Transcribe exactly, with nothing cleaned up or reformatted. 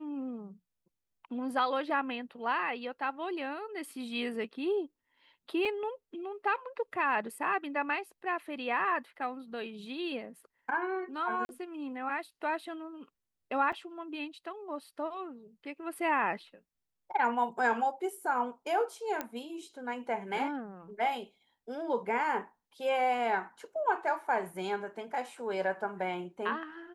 um- uns alojamentos lá e eu tava olhando esses dias aqui que não, não tá muito caro, sabe? Ainda mais pra feriado, ficar uns dois dias. Ah, Nossa, menina, eu acho, tô achando, eu acho um ambiente tão gostoso. O que que você acha? é uma, é uma opção. Eu tinha visto na internet Ah, também um lugar que é tipo um hotel fazenda, tem cachoeira também, tem ah,